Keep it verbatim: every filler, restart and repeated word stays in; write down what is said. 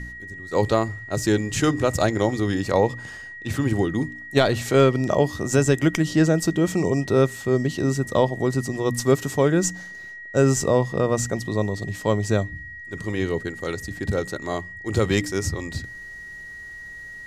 Vincent, du bist auch da. Hast dir einen schönen Platz eingenommen, so wie ich auch. Ich fühle mich wohl, du? Ja, ich äh, bin auch sehr, sehr glücklich, hier sein zu dürfen. Und äh, für mich ist es jetzt auch, obwohl es jetzt unsere zwölfte Folge ist, es ist auch äh, was ganz Besonderes und ich freue mich sehr. Eine Premiere auf jeden Fall, dass die vierte Halbzeit mal unterwegs ist und